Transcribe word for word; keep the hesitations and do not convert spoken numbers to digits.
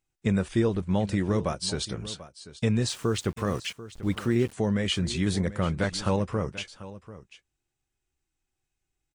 In the field of multi-robot systems, in this first approach, we create formations using a convex hull approach.